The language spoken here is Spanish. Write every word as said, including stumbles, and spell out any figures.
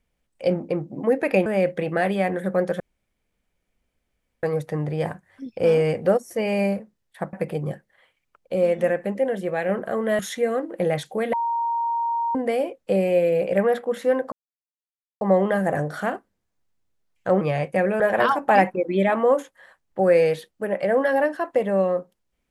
en, en muy pequeño, de primaria, no sé cuántos años tendría, Ujú. eh, doce, o sea, pequeña. Eh, de repente nos llevaron a una excursión en la escuela donde eh, era una excursión co- como a una granja, a una, eh, te hablo de una Ah, granja ok. para que viéramos, pues, bueno, era una granja, pero